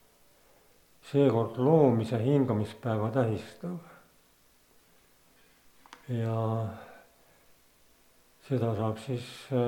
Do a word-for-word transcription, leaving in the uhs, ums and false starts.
seekord loomise hingamispäeva tähistav. ja seda saab siis